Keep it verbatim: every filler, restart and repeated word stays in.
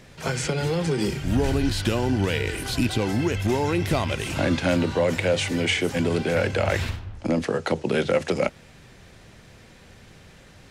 I fell in love with you. Rolling Stone raves. It's a rip-roaring comedy. I intend to broadcast from this ship until the day I die, and then for a couple days after that.